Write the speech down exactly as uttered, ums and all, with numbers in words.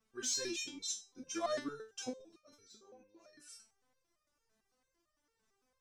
conversations, the driver told of his own life.